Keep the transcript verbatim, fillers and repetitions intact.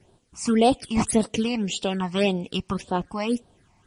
Sulet il cerclem sto naven e per far quei